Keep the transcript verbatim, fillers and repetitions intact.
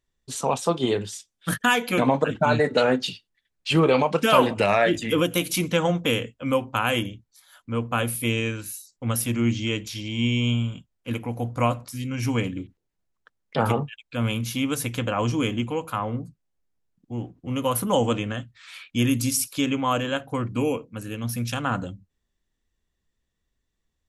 são açougueiros. Ai, que É uma eu... brutalidade. Juro, é uma Então, e- eu brutalidade. vou ter que te interromper. Meu pai, meu pai fez uma cirurgia de, ele colocou prótese no joelho, porque Aham. tecnicamente você quebrar o joelho e colocar um, um, um negócio novo ali, né? E ele disse que ele uma hora ele acordou, mas ele não sentia nada.